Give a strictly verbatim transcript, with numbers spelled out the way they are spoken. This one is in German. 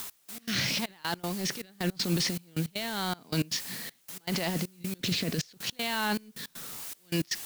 keine Ahnung, es geht dann halt noch so ein bisschen hin und her und er meinte, er hatte nie die Möglichkeit, das zu klären und